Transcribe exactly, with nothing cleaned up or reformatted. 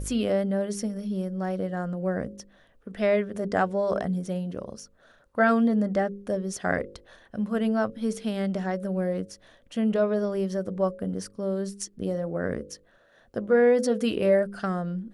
Sia, noticing that he had lighted on the words, "prepared for the devil and his angels," groaned in the depth of his heart, and putting up his hand to hide the words, turned over the leaves of the book and disclosed the other words. "The birds of the air come,